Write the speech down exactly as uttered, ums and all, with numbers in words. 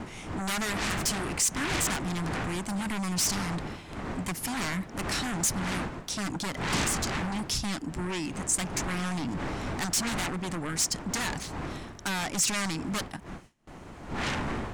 never have to experience not being able to breathe, then you don't understand the fear that comes when you can't get oxygen, when you can't breathe. It's like drowning. And to me, that would be the worst death, uh, is drowning. But